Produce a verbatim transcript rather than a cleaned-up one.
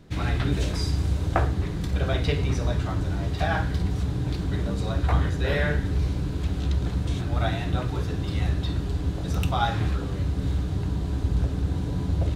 when I do this. But if I take these electrons and I attack, bring those electrons there, and what I end up with at the end is a five inverter ring.